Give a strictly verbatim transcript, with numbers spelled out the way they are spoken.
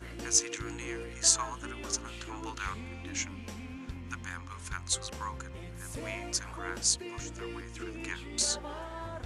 As he drew near, he saw that it was in a tumble-down condition. The bamboo fence was broken, and weeds and grass pushed their way through the gaps.